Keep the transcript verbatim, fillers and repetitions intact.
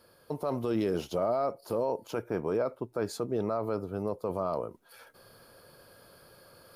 on tam dojeżdża, to czekaj, bo ja tutaj sobie nawet wynotowałem.